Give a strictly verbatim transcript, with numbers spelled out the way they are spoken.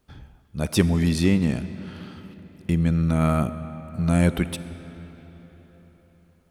на тему везения, именно на эту